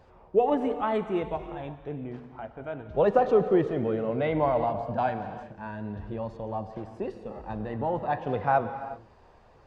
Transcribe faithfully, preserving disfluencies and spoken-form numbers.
What was the idea behind the new Hypervenom? Well, it's actually pretty simple. You know, Neymar loves diamonds, and he also loves his sister, and they both actually have